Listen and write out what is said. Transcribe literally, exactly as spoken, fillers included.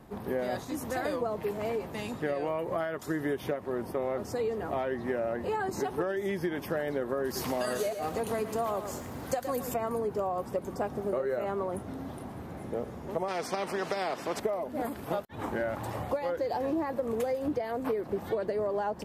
Yeah, yeah she's very well behaved. Thank you. Yeah, well, I had a previous shepherd, so I. Oh, so you know. I yeah. Yeah, it's very easy to train. They're very smart. Yeah, they're great dogs. Definitely family dogs. They're protective of oh, their yeah. family. Yep. Come on, it's time for your bath. Let's go. Yeah. yeah. Granted, but, I mean, had them laying down here before they were allowed to